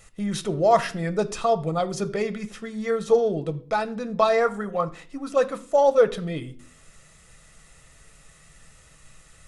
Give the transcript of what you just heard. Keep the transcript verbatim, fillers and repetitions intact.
He used to wash me in the tub when I was a baby three years old, abandoned by everyone. He was like a father to me.